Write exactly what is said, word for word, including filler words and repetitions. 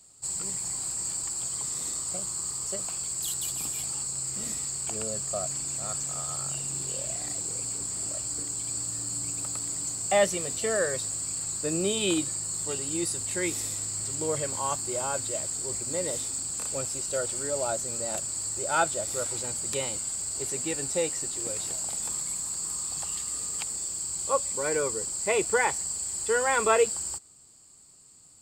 Okay, sit. Good pup. Uh-huh. Yeah, you're a good boy. As he matures, the need for the use of treats to lure him off the object will diminish once he starts realizing that the object represents the game. It's a give and take situation. Oh, right over it. Hey, Press, turn around, buddy.